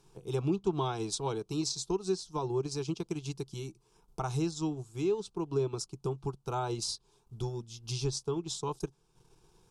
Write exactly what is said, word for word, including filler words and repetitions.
Ele é muito mais, olha, tem esses, todos esses valores e a gente acredita que para resolver os problemas que estão por trás do, de, de gestão de software,